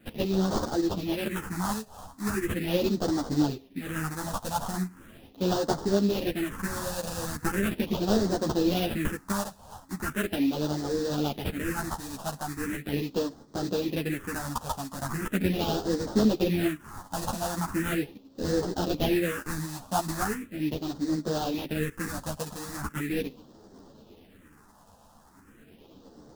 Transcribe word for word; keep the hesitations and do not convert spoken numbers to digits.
Seguimos al diseñador nacional y al diseñador internacional. Nos recordamos que basan con la dotación de reconocer carreras profesionales ya consolidadas en el sector y que aportan valor añadido a la pasarela, visibilizar también el talento tanto dentro que les queda de nuestras canteras. En esta primera edición el premio al diseñador nacional eh, ha recaído en Juan Vidal, en reconocimiento a una trayectoria que ha conseguido expandir